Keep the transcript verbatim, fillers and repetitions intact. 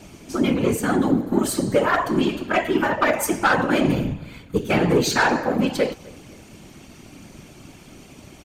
disponibilizando um curso gratuito para quem vai participar do Enem. E quero deixar o convite aqui